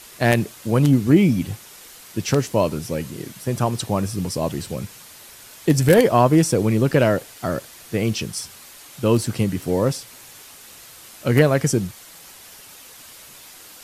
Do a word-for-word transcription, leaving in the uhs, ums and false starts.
And when you read the church fathers, like Saint Thomas Aquinas is the most obvious one, it's very obvious that when you look at our, our the ancients, those who came before us, again, like I said,